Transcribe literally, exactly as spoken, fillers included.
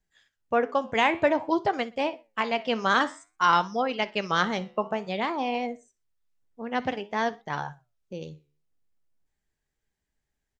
por comprar, pero justamente a la que más amo y la que más es compañera es una perrita adoptada. Sí.